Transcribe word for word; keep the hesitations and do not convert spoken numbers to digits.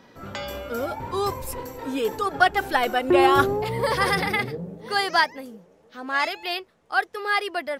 उप्स, ये तो बटरफ्लाई बन गया। कोई बात नहीं, हमारे प्लेन और तुम्हारी बटरफ्लाई